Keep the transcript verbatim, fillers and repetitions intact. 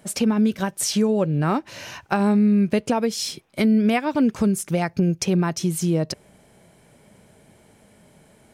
Das Thema Migration, ne, ähm, wird, glaube ich, in mehreren Kunstwerken thematisiert.